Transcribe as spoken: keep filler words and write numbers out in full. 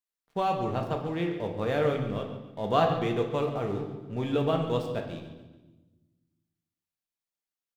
খোৱা বুঢ়াচাপৰিৰ অভয়াৰণ্যত অবাধ বেদখল আৰু মূল্যৱান গছ কাটি